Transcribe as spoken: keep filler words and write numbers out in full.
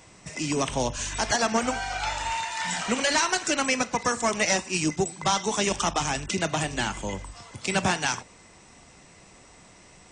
F E U ako. At alam mo, nung, nung nalaman ko na may magpa-perform na F E U, bago kayo kabahan, kinabahan na ako. Kinabahan na ako.